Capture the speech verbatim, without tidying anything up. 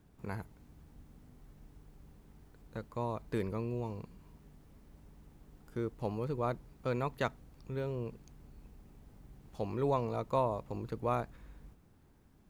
นะฮะแล้วก็ตื่นก็ง่วงคือผมรู้สึกว่าเออนอกจากเรื่องผมร่วงแล้วก็ผมรู้สึกว่า